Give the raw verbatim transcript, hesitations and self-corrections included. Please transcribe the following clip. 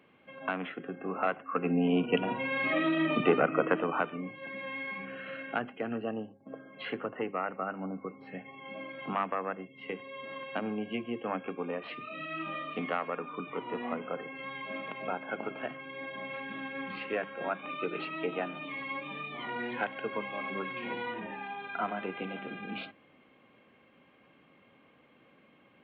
আমি শুধু দু হাত ভরে নিয়েই গেলাম, দেবার কথা তো ভাবিনি। আজ কেন জানি সে কথাই বারবার মনে পড়ছে। মা বাবার ইচ্ছে আমি নিজে গিয়ে তোমাকে বলে আসি, কিন্তু আবারও ভুল করতে ভয় করে। বাধা কোথায় সে আর তোমার থেকে বেশি কে জানে। স্বার্থপর মন বলছে আমার এদিনে তুমি